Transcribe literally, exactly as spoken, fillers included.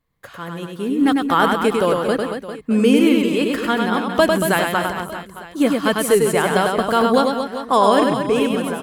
کھانے کے نقاد کے طور پر میرے لیے کھانا بد ذائقہ تھا۔ یہ حد سے زیادہ پکا ہوا اور بے مزہ